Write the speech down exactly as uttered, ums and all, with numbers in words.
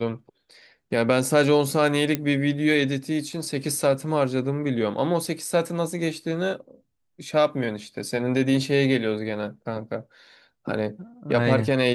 Ya ben sadece on saniyelik bir video editi için sekiz saatimi harcadığımı biliyorum. Ama o sekiz saatin nasıl geçtiğini şey yapmıyorsun işte. Senin dediğin şeye geliyoruz gene kanka. Hani Aynen. yaparken